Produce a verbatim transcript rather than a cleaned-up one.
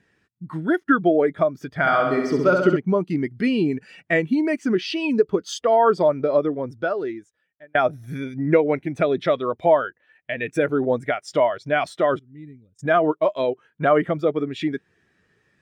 Grifter Boy comes to town named Sylvester McMonkey McBean, and he makes a machine that puts stars on the other one's bellies, and now th- no one can tell each other apart, and it's everyone's got stars. Now stars are meaningless. Now we're, uh-oh, now he comes up with a machine that